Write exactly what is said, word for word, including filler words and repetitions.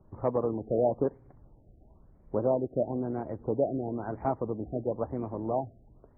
خبر المتواتر، وذلك أننا ابتدأنا مع الحافظ بن حجر رحمه الله